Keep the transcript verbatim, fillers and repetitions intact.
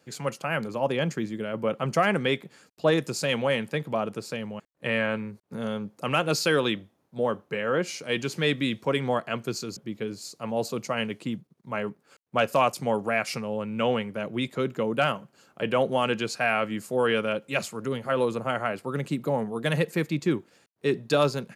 Takes so much time. There's all the entries you could have, but I'm trying to make play it the same way and think about it the same way. And um, I'm not necessarily more bearish. I just may be putting more emphasis because I'm also trying to keep my my thoughts more rational and knowing that we could go down. I don't want to just have euphoria that, yes, we're doing high lows and higher highs. We're going to keep going. We're going to hit fifty-two. It doesn't